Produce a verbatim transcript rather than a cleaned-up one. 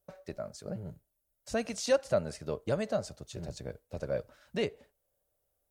ってたんですよね、うん、対決し合ってたんですけどやめたんですよ途中で戦いを、うん、戦いをで